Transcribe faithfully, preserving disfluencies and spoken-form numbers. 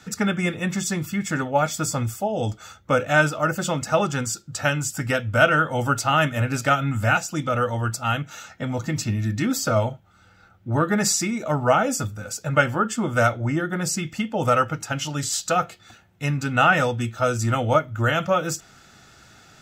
It's going to be an interesting future to watch this unfold, but as artificial intelligence tends to get better over time, and it has gotten vastly better over time and will continue to do so, we're going to see a rise of this. And by virtue of that, we are going to see people that are potentially stuck in denial because, you know what, grandpa is...